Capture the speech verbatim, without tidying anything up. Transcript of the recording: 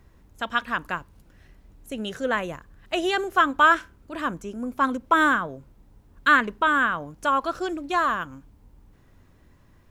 สักพักถามกลับสิ่งนี้คืออะไรอ่ะไอ้เฮียมึงฟังปะกูถามจริงมึงฟังหรือเปล่าอ่านหรือเปล่าจอก็ขึ้นทุกอย่าง